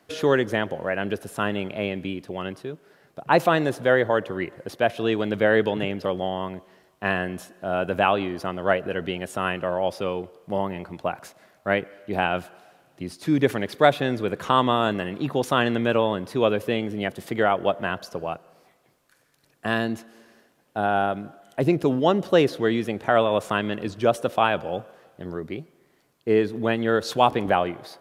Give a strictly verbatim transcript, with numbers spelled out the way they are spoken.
short example, right? I'm just assigning A and B to one and two. But I find this very hard to read, especially when the variable names are long and uh, the values on the right that are being assigned are also long and complex, right? You have these two different expressions with a comma and then an equal sign in the middle and two other things, and you have to figure out what maps to what. And um, I think the one place where using parallel assignment is justifiable in Ruby is when you're swapping values,